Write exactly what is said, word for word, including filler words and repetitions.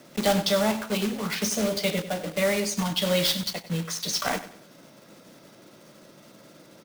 done directly or facilitated by the various modulation techniques described.